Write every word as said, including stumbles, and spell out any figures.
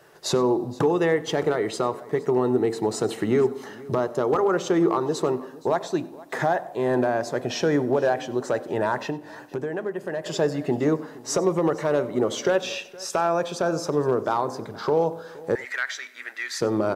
So go there, check it out yourself, pick the one that makes the most sense for you. But uh, what I want to show you on this one, we'll actually cut, and uh, so I can show you what it actually looks like in action. But there are a number of different exercises you can do. Some of them are kind of, you know, stretch style exercises, some of them are balance and control, and you can actually even do some uh,